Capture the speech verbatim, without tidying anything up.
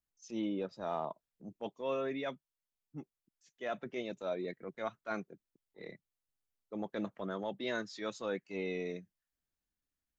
Sí, o sea, un poco diría, queda pequeño todavía, creo que bastante, porque como que nos ponemos bien ansiosos de que